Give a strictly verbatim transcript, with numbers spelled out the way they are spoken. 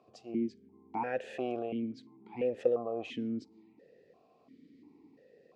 bad feelings, painful emotions.